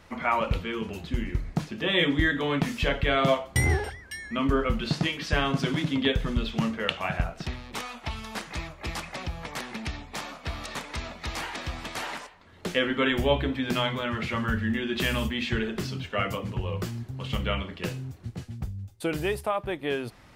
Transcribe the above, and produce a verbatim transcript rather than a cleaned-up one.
palette available to you. Today we are going to check out a number of distinct sounds that we can get from this one pair of hi-hats. Hey everybody, welcome to the Non-Glamorous Drummer. If you're new to the channel, be sure to hit the subscribe button below. Let's jump down to the kit. So today's topic is